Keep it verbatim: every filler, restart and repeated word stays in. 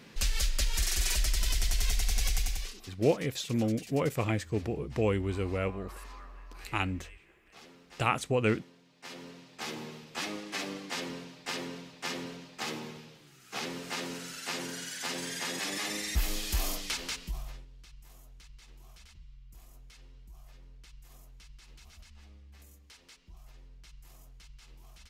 What if someone, what if a high school boy was a werewolf, and that's what they're...